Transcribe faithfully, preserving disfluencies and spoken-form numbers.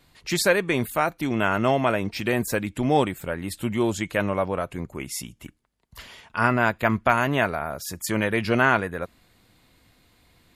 Ci sarebbe infatti una anomala incidenza di tumori fra gli studiosi che hanno lavorato in quei siti. ANA Campania, la sezione regionale della